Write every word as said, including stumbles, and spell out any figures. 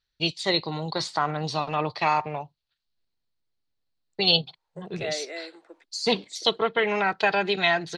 Svizzeri comunque stanno in zona Locarno, quindi Okay, vis- è un po' più sì, sto proprio in una terra di mezzo.